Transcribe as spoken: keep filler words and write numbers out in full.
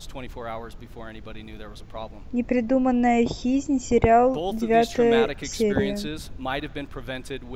twenty-four hours before anybody knew there was a problem. Непридуманная хизнь, сериал, девятая серия. Both of these traumatic experiences might have been prevented with